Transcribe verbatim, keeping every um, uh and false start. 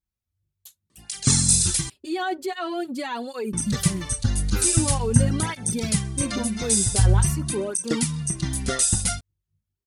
Iyán jẹ́ oúnjẹ àwọn Èkìtì tí wọn ò lè má jẹ ní gbogbo ìgbà lásìkò ọdún.